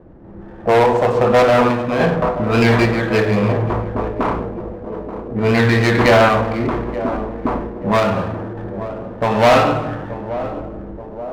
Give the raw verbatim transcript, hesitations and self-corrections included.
तो सबसे पहले हम इसमें यूनिट डिजिट देखेंगे। यूनिट डिजिट क्या है आपकी? वन। तो वन